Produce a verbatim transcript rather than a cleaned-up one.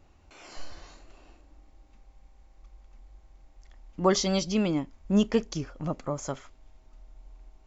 больше не жди меня никаких вопросов.